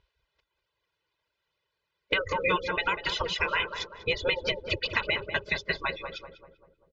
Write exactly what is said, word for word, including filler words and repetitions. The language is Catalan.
Els oriols de menor de són salats i es mengen típicament per festes majors.